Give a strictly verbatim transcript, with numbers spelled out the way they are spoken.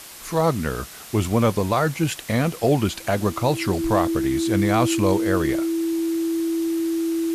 Frogner was one of the largest and oldest agricultural properties in the Oslo area.